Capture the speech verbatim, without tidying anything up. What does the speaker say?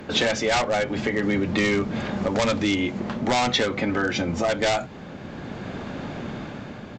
the chassis outright, we figured we would do one of the Rancho conversions. I've got